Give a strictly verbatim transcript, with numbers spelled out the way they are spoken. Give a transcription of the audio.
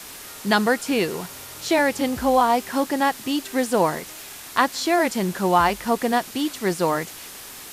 Number two. Sheraton Kauai Coconut Beach Resort. At Sheraton Kauai Coconut Beach Resort,